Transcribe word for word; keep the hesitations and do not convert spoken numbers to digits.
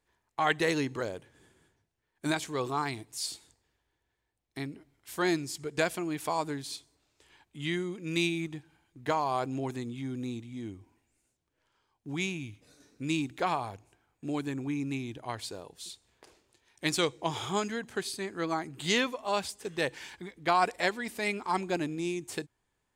our daily bread. And that's reliance. And friends, but definitely fathers, you need God more than you need you. We need God more than we need ourselves. And so one hundred percent reliant. Give us today, God, everything I'm going to need to